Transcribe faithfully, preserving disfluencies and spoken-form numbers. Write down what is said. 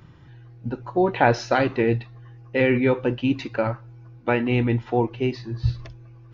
The court has cited "Areopagitica" by name in four cases.